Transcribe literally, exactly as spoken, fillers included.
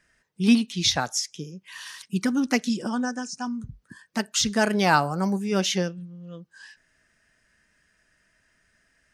Lilki Szackiej. I to był taki, ona nas tam tak przygarniała. No mówiło się...